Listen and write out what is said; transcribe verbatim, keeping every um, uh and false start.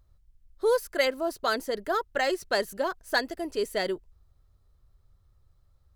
Who's క్రెర్వో స్పాన్సర్గా praise పర్స్గా సంతకం చేశారు.